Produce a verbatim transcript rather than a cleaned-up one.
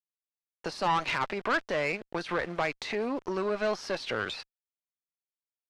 The song Happy Birthday was written by two Louisville sisters.